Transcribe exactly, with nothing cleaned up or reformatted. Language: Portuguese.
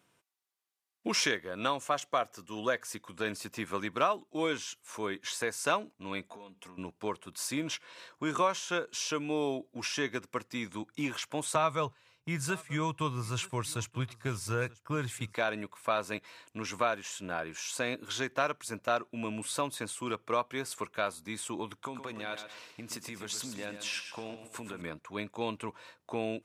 O Chega não faz parte do léxico da Iniciativa Liberal. Hoje foi exceção, no encontro no Porto de Sines. Rui Rocha chamou o Chega de partido irresponsável e desafiou todas as forças políticas a clarificarem o que fazem nos vários cenários, sem rejeitar apresentar uma moção de censura própria, se for caso disso, ou de acompanhar iniciativas semelhantes com fundamento. O encontro com